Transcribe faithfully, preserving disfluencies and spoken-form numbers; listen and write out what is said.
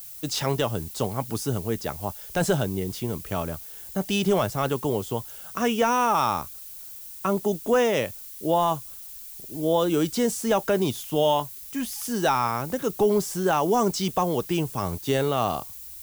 就腔调很重，他不是很会讲话，但是很年轻很漂亮。那第一天晚上他就跟我说：“哎呀，安姑贵，我我有一件事要跟你说，就是啊，那个公司啊忘记帮我订房间了。”